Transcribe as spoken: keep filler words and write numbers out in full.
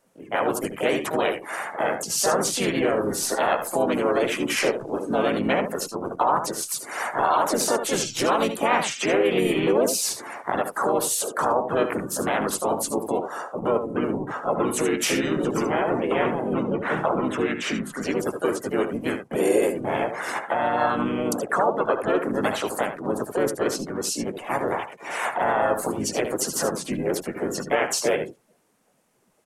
That was the gateway uh, to Sun Studios uh, forming a relationship with not only Memphis, but with artists. Uh, artists such as Johnny Cash, Jerry Lee Lewis, and of course, Carl Perkins, the man responsible for the blue, a blue suede shoes, the blue man, a blue suede shoes, because he was the first to do it. He did it big, man. Um, Carl Perkins, in actual fact, was the first person to receive a Cadillac uh, for his efforts at Sun Studios, because at that stage,